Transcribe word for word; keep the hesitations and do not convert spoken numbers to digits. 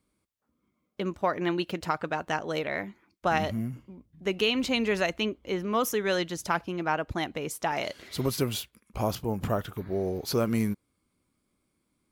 important, and we could talk about that later. But mm-hmm. the game changers, I think, is mostly really just talking about a plant-based diet. So what's the possible and practicable? So that means